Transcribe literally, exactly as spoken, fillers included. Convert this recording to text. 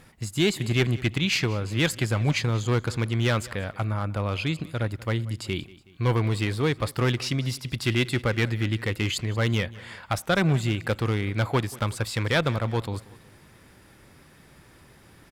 Здесь, в деревне Петрищево, зверски замучена Зоя Космодемьянская. Она отдала жизнь ради твоих детей. Новый музей Зои построили к семидесятипятилетию победы в Великой Отечественной войне. А старый музей, который находится там совсем рядом, работал